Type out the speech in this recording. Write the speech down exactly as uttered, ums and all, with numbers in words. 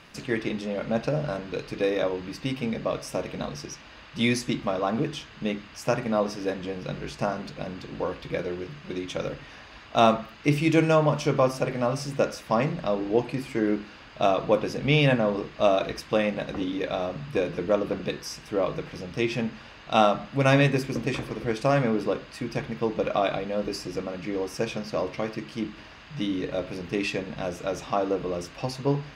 Security engineer at Meta, and today I will be speaking about static analysis. Do you speak my language? Make static analysis engines understand and work together with, with each other. Um, if you don't know much about static analysis, that's fine. I'll walk you through uh, what does it mean, and I will uh, explain the, uh, the, the relevant bits throughout the presentation. Uh, when I made this presentation for the first time, it was like too technical, but I, I know this is a managerial session, so I'll try to keep the uh, presentation as, as high level as possible.